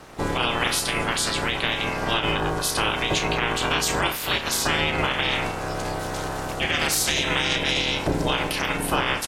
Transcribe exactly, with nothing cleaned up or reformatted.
While resting versus regaining one at the start of each encounter. That's roughly the same, I mean. You're gonna see maybe one cannon fire